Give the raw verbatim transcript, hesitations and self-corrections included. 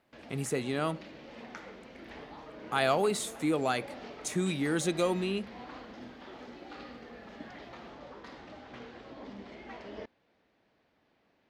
And he said, you know, I always feel like two years ago me